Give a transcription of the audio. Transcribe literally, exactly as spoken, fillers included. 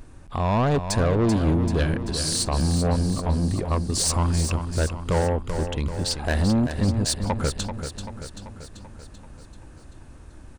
I tell you there is someone on the other side of that door putting his hand in his pocket.